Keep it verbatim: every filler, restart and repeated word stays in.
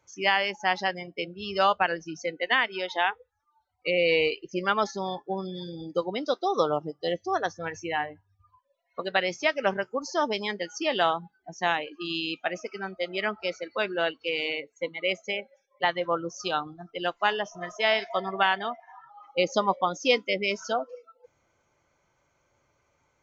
universidades hayan entendido para el bicentenario ya. Eh, y firmamos un, un documento todos los rectores, todas las universidades. Porque parecía que los recursos venían del cielo. O sea, y parece que no entendieron que es el pueblo el que se merece la devolución. Ante lo cual las universidades del conurbano eh, somos conscientes de eso.